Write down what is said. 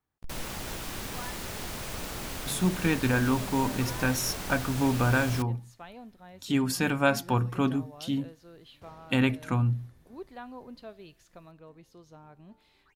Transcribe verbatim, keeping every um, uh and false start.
Supre de la loko estas akvobaraĵo, kiu servas por produkti elektron.